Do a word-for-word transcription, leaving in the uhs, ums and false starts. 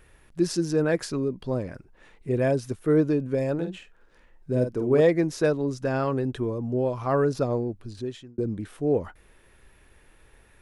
This is an excellent plan. It has the further advantage that the wagon settles down into a more horizontal position than before.